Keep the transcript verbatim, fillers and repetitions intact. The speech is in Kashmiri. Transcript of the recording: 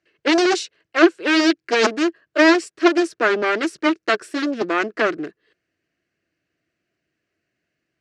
इंग्लिश एफ ए एक قٲیدٕ ٲس تھٔدِس پیمانس پٮ۪ٹھ تقسیٖم یِوان کرنہٕ۔